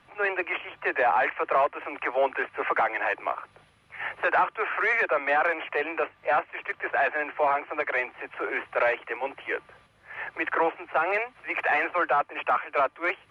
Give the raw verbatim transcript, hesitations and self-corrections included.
nur in der Geschichte, der altvertrautes und gewohntes zur Vergangenheit macht. Seit acht Uhr früh wird an mehreren Stellen das erste Stück des Eisernen Vorhangs an der Grenze zu Österreich demontiert. Mit großen Zangen wiegt ein Soldat den Stacheldraht durch,